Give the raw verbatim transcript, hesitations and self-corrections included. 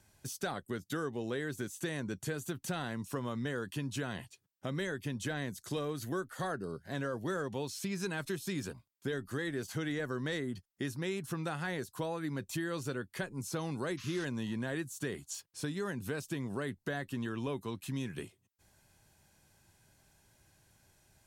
Stocked with durable layers that stand the test of time from American Giant. American Giant's clothes work harder and are wearable season after season. Their greatest hoodie ever made is made from the highest quality materials that are cut and sewn right here in the United States. So you're investing right back in your local community.